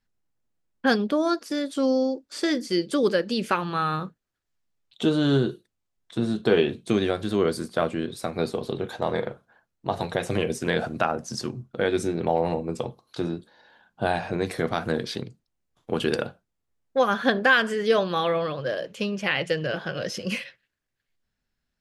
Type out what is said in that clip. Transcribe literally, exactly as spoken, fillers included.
很多蜘蛛是指住的地方吗？就是就是对住的地方，就是我有一次家去上厕所的时候，就看到那个马桶盖上面有一只那个很大的蜘蛛，而且就是毛茸茸那种，就是哎很可怕很恶心，我觉得。哇，很大只又毛茸茸的，听起来真的很恶心。